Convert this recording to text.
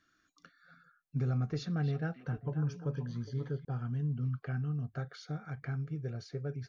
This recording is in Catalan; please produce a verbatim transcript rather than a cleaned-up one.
De la mateixa manera, tampoc no es pot exigir el pagament d'un cànon o taxa a canvi de la seva distribució.